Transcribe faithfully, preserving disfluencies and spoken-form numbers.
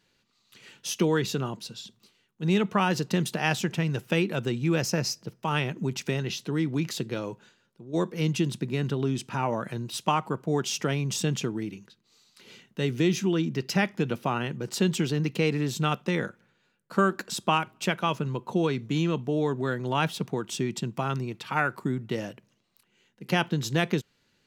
Story synopsis. When the Enterprise attempts to ascertain the fate of the U S S Defiant, which vanished three weeks ago, the warp engines begin to lose power, and Spock reports strange sensor readings. They visually detect the Defiant, but sensors indicate it is not there. Kirk, Spock, Chekhov, and McCoy beam aboard wearing life support suits and find the entire crew dead. The captain's neck is